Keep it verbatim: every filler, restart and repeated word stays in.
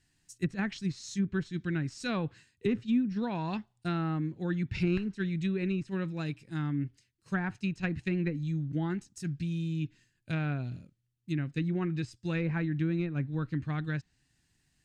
It's actually super, super nice. So if you draw um, or you paint or you do any sort of like um, crafty type thing that you want to be, uh, you know, that you want to display how you're doing it, like work in progress,